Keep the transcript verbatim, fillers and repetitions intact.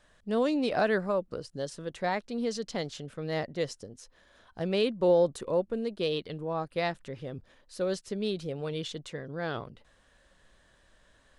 Knowing the utter hopelessness of attracting his attention from that distance, I made bold to open the gate and walk after him so as to meet him when he should turn round.